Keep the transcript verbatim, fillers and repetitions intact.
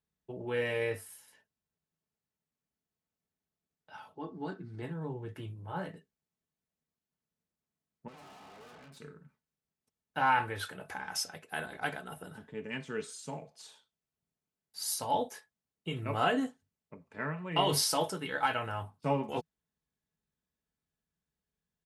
with uh, what what mineral would be mud? What's your answer? I'm just gonna pass. I, I, I got nothing. Okay, the answer is salt. Salt in nope. mud? Apparently. Oh, salt of the earth. I don't know. Salt. Well,